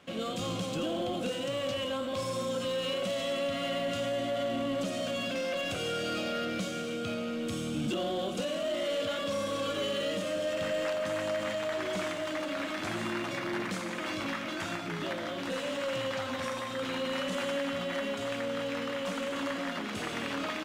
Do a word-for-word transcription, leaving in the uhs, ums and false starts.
dove l'amore dove l'amore dove